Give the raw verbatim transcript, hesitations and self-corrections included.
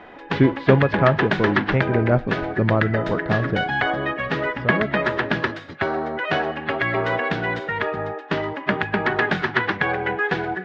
Too, so much content for you. You can't get enough of the Modern Network content. So